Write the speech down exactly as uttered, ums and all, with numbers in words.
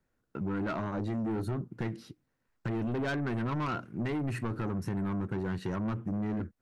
Böyle acil diyorsun. Pek hayırlı gelmedin ama neymiş bakalım senin anlatacağın şey. Anlat dinleyelim.